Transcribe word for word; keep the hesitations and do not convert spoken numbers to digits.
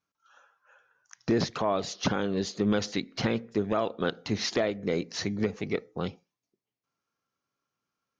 This caused China's domestic tank development to stagnate significantly.